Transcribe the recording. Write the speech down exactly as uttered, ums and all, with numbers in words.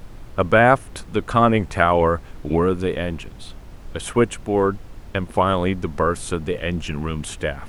Abaft the conning tower were the engines, a switchboard, and finally the berths of the engine room staff.